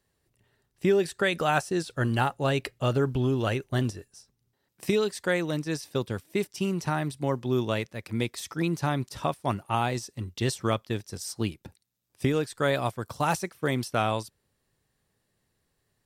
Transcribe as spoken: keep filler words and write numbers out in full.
Felix Gray glasses are not like other blue light lenses. Felix Gray lenses filter fifteen times more blue light that can make screen time tough on eyes and disruptive to sleep. Felix Gray offer classic frame styles,